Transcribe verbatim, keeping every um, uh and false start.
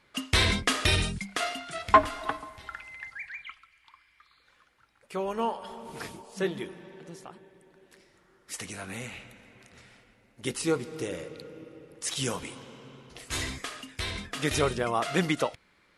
今日の川柳、どうした？素敵だね。月曜日って月曜日。月曜日ちゃんは便秘と